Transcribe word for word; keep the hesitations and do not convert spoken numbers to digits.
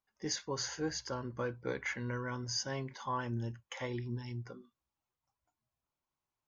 This was first done by Bertrand around the same time that Cayley named them.